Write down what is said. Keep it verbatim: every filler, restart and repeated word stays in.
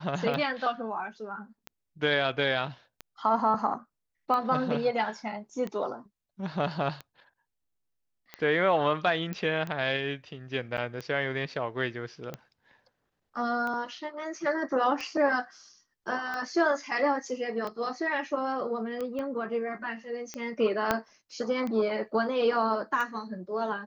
随便到处玩是吧？对呀、啊、对呀、啊。好好好，帮帮你一两拳，记住了。对，因为我们办英签还挺简单的，虽然有点小贵就是了。呃，申根签的主要是，呃，需要的材料其实也比较多。虽然说我们英国这边办申根签给的时间比国内要大方很多了，